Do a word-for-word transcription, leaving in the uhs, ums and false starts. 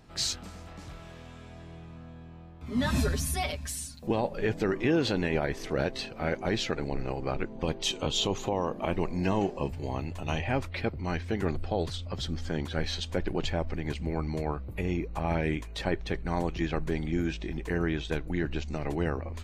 Number six. Well, if there is an A I threat, I, I certainly want to know about it, but uh, so far I don't know of one, and I have kept my finger on the pulse of some things. I suspect that what's happening is more and more A I-type technologies are being used in areas that we are just not aware of.